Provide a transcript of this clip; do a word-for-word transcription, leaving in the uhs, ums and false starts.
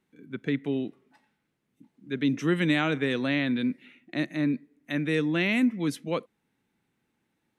the people, they've been driven out of their land, and and and their land was what